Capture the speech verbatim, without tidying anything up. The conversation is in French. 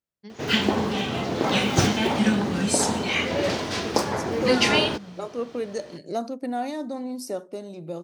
음. 열차가 들어오고 있습니다. The train. L'entrepreneuriat donne une certaine liberté.